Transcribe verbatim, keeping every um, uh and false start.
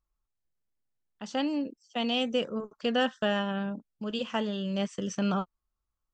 عشان فنادق وكده فمريحة للناس اللي سن